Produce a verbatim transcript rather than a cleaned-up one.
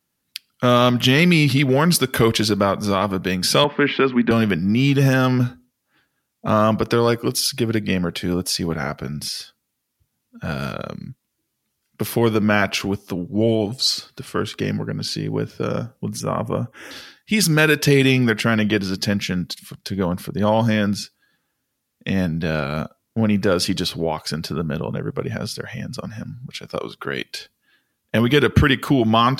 Um, Jamie, he warns the coaches about Zava being selfish, says we don't even need him. Um, but they're like, let's give it a game or two. Let's see what happens. Um, before the match with the Wolves, the first game we're going to see with uh, with Zava. He's meditating. They're trying to get his attention to, to go in for the all hands. And uh, when he does, he just walks into the middle and everybody has their hands on him, which I thought was great. And we get a pretty cool montage